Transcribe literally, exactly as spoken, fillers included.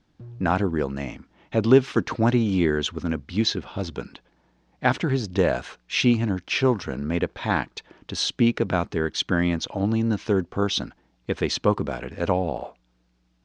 not her real name, had lived for twenty years with an abusive husband. After his death, she and her children made a pact to speak about their experience only in the third person, if they spoke about it at all.